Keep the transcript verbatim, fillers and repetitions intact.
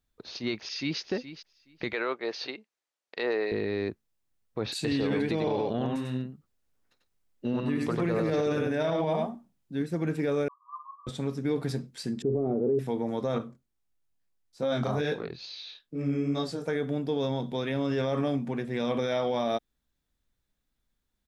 Si existe, que creo que sí, eh, pues Sí, yo eso, he un tipo, visto, un, yo he un visto purificador de purificadores de agua. agua, yo he visto purificadores, son los típicos que se, se enchufan al grifo como tal, ¿sabes? Ah, Entonces, pues, mm, no sé hasta qué punto podemos, podríamos llevarlo a un purificador de agua